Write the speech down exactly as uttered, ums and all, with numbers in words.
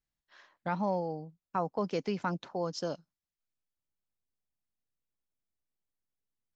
然后好过给对方拖着。